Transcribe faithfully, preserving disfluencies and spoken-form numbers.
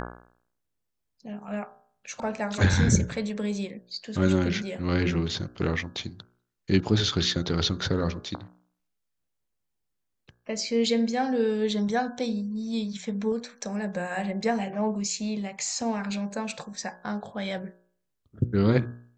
Alors là, je crois que l'Argentine, c'est près du Brésil. C'est tout ce que Ouais, je non, peux te je, dire. ouais, je vois aussi un peu l'Argentine. Et pourquoi ce serait si intéressant que ça, l'Argentine? Parce que j'aime bien le, j'aime bien le pays. Il fait beau tout le temps là-bas. J'aime bien la langue aussi. L'accent argentin, je trouve ça incroyable. C'est vrai?